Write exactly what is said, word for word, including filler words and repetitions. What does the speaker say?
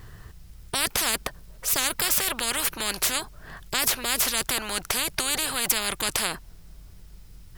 অর্থাৎ সার্কাসের বরফ মঞ্চ আজ মাঝরাতের মধ্যে তৈরি হয়ে যাওয়ার কথা।